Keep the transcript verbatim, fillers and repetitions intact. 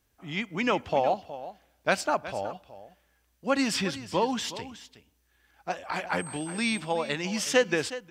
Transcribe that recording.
You, we know Paul. We know Paul. That's not That's Paul. Not Paul. What is his what is boasting? His boasting? I, I, I believe, I believe and he said this,